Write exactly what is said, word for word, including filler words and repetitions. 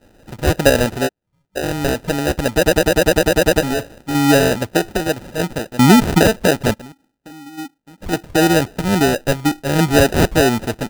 The first sentence